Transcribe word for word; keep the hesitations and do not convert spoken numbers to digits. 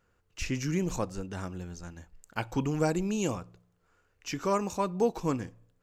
چی جوری میخواد زنده حمله بزنه؟ از کدوم وری میاد؟ چی کار میخواد بکنه؟